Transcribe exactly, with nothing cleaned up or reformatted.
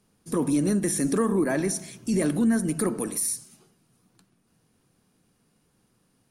provienen de centros rurales y de algunas necrópolis.